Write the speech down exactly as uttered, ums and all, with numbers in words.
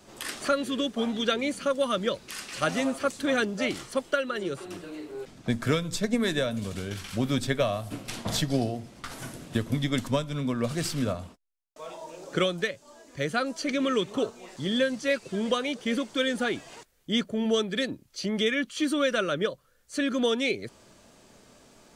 상수도 본부장이 사과하며 자진 사퇴한 지 석 달 만이었습니다. 그런 책임에 대한 거를 모두 제가 지고 이제 공직을 그만두는 걸로 하겠습니다. 그런데 배상 책임을 놓고 일 년째 공방이 계속되는 사이 이 공무원들은 징계를 취소해달라며 슬그머니